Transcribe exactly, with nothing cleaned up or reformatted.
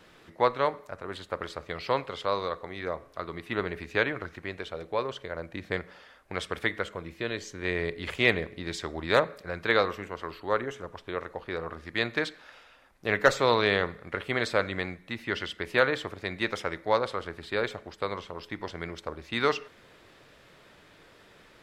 Cuatro, a través de esta prestación son traslado de la comida al domicilio del beneficiario en recipientes adecuados que garanticen unas perfectas condiciones de higiene y de seguridad, la entrega de los mismos a los usuarios y la posterior recogida de los recipientes. En el caso de regímenes alimenticios especiales, se ofrecen dietas adecuadas a las necesidades, ajustándolas a los tipos de menú establecidos.